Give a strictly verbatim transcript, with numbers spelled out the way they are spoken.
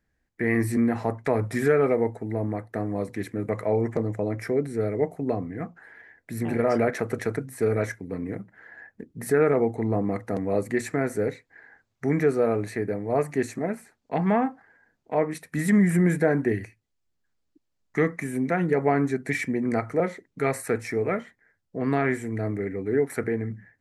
Benzinli, hatta dizel araba kullanmaktan vazgeçmez. Bak, Avrupa'nın falan çoğu dizel araba kullanmıyor. Bizimkiler Evet. hala çatır çatır dizel araç kullanıyor. Dizel araba kullanmaktan vazgeçmezler. Bunca zararlı şeyden vazgeçmez. Ama abi işte bizim yüzümüzden değil. Gökyüzünden yabancı dış minnaklar gaz saçıyorlar. Onlar yüzünden böyle oluyor. Yoksa benim